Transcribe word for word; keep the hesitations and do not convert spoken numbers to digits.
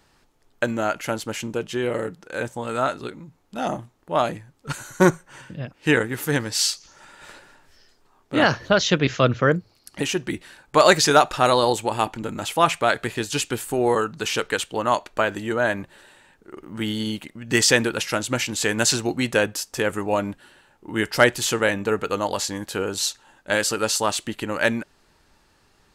in that transmission, did you, or anything like that? It's like, no, why? Yeah. Here, you're famous. But yeah, that should be fun for him. It should be. But like I say, that parallels what happened in this flashback, because just before the ship gets blown up by the U N, we they send out this transmission saying, this is what we did to everyone. We've tried to surrender, but they're not listening to us. Uh, it's like this last speaking of... And